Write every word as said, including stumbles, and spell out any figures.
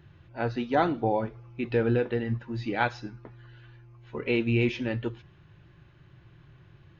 As a young boy, he developed an enthusiasm for aviation and took